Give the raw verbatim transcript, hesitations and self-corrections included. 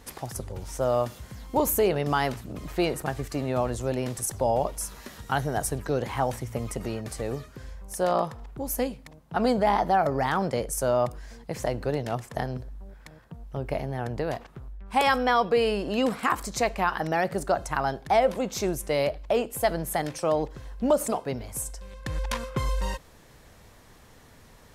it's possible. So we'll see. I mean, my Phoenix, my fifteen-year-old, is really into sports, and I think that's a good, healthy thing to be into. So we'll see. I mean, they're, they're around it, so if they're good enough, then they'll get in there and do it. Hey, I'm Mel B. You have to check out America's Got Talent every Tuesday, eight, seven Central. Must not be missed.